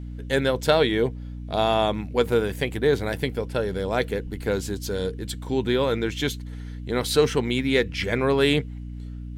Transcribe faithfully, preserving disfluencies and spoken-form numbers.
and they'll tell you um, whether they think it is, and I think they'll tell you they like it because it's a it's a cool deal. And there's just, you know, social media generally